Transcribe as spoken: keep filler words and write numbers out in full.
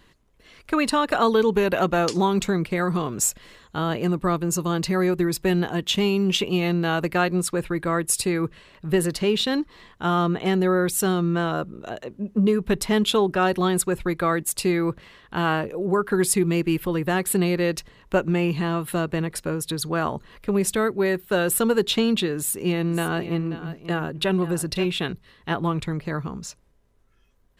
Can we talk a little bit about long-term care homes uh, in the province of Ontario? There's been a change in uh, the guidance with regards to visitation, um, and there are some uh, new potential guidelines with regards to uh, workers who may be fully vaccinated but may have uh, been exposed as well. Can we start with uh, some of the changes in, uh, in uh, uh, general visitation at long-term care homes?